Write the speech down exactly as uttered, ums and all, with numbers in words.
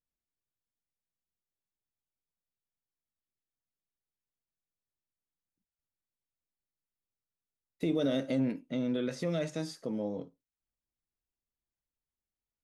Sí, bueno, en, en relación a estas como